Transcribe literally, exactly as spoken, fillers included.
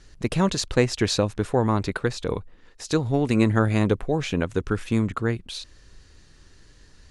The Countess placed herself before Monte Cristo, still holding in her hand a portion of the perfumed grapes.